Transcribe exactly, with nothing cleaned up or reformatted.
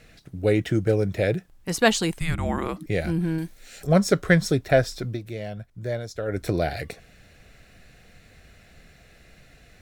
way too Bill and Ted. Especially Theodora. Yeah. Mm-hmm. Once the princely test began, then it started to lag.